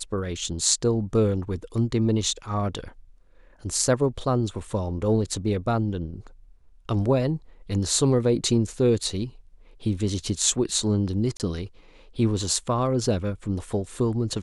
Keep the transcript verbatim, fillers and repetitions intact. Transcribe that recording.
aspirations still burned with undiminished ardour, and several plans were formed only to be abandoned. And when, in the summer of eighteen thirty, he visited Switzerland and Italy, he was as far as ever from the fulfilment of